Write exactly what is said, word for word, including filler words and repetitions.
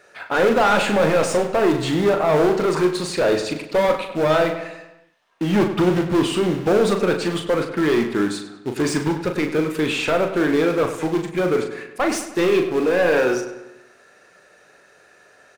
Ainda acho uma reação tardia a outras redes sociais. TikTok, Quai e YouTube possuem bons atrativos para os creators. O Facebook está tentando fechar a torneira da fuga de criadores. Faz tempo, né?